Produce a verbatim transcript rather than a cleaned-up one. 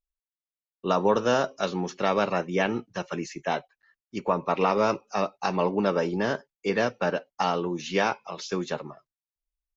La Borda es mostrava radiant de felicitat, i quan parlava amb alguna veïna era per a elogiar el seu germà.